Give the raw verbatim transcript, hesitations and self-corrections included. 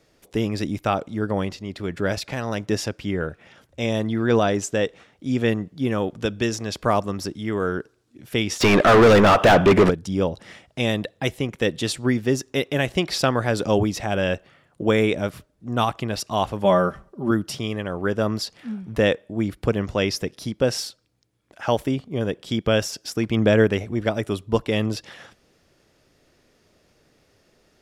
things that you thought you're going to need to address kind of like disappear. And you realize that even, you know, the business problems that you were facing are really not that big of a deal. And I think that just revisit, and I think summer has always had a way of knocking us off of our routine and our rhythms mm. that we've put in place that keep us healthy, you know, that keep us sleeping better. They, we've got like those bookends